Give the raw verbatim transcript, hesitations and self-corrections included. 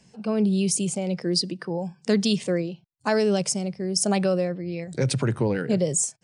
Going to U C Santa Cruz would be cool. They're D three. I really like Santa Cruz, and I go there every year. It's a pretty cool area. It is.